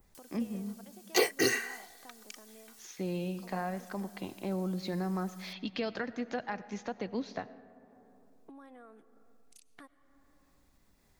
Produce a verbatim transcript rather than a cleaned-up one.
porque me parece que evoluciona bastante también, Sí, cada vez como como que evoluciona más. ¿Y qué otro artista, artista te gusta? bueno,